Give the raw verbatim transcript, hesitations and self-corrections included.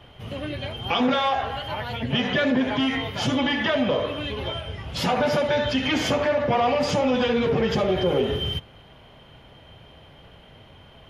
আমরা বিজ্ঞান ভিত্তিক শুধু বিজ্ঞান নয়, সাথে সাথে চিকিৎসকের পরামর্শ অনুযায়ী পরিচালিত হই।